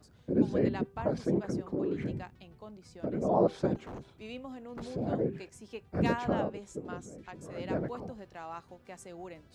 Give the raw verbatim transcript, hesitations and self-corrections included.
como de la participación política en condiciones igualitarias. Vivimos en un mundo que exige cada vez más acceder a puestos de trabajo que aseguren